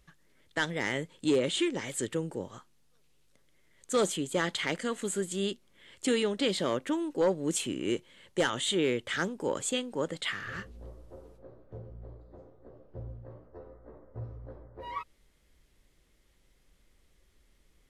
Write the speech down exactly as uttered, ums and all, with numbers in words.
当然也是来自中国。作曲家柴科夫斯基就用这首中国舞曲表示糖果仙国的茶。